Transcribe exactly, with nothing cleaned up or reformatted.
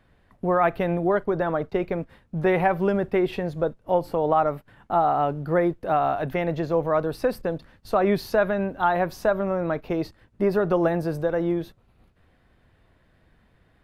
where I can work with them. I take them. They have limitations, but also a lot of uh, great uh, advantages over other systems. So I use seven. I have seven of them in my case. These are the lenses that I use.